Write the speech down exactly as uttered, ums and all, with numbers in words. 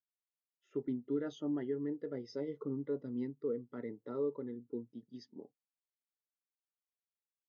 Su pintura son mayormente paisajes con un tratamiento emparentado con el puntillismo.